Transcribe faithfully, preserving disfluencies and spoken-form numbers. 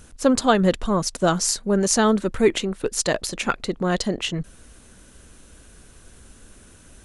Some time had passed thus, when the sound of approaching footsteps attracted my attention.